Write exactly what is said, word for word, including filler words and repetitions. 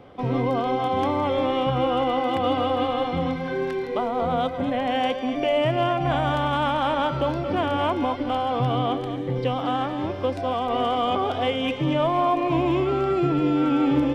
បើភ្នែកពេលណាទងការមកដល់ចោះអង្គកុសលអីខ្ញុំ